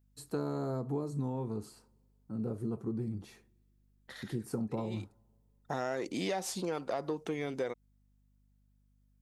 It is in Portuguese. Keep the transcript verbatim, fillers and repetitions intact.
está Boas Novas, da Vila Prudente, aqui de São Paulo. E, ah, e assim, a, a doutrina dela